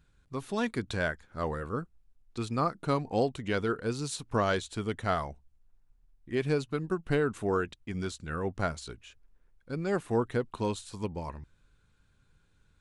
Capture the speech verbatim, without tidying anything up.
The flank attack, however, does not come altogether as a surprise to the cow. It has been prepared for it in this narrow passage, and therefore kept close to the bottom.